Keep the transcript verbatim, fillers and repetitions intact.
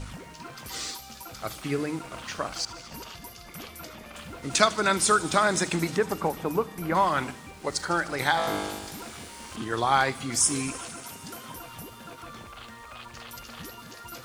A feeling of trust. In tough and uncertain times, it can be difficult to look beyond what's currently happening. In your life, you see